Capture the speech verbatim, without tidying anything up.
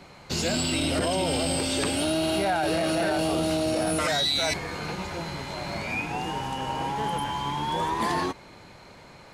Is that the R T one shit? Yeah, yeah, yeah. Yeah, yeah,